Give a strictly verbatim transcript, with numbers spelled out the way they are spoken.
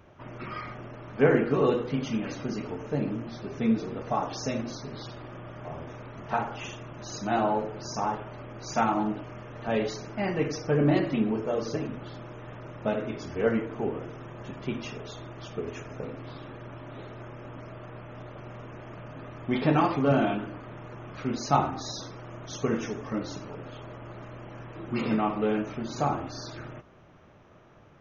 very good, teaching us physical things, the things of the five senses, of touch, smell, sight, sound, taste, and experimenting with those things. But it's very poor to teach us spiritual things. We cannot learn through science spiritual principles. We cannot learn through science